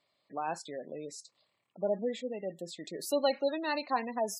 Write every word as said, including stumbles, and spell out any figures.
last year at least. But I'm pretty sure they did this year too. So, like, Liv and Maddie kind of has